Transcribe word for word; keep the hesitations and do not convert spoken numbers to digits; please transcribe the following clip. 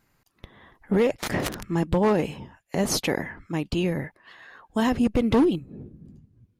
Rick, my boy, Esther, my dear, what have you been doing?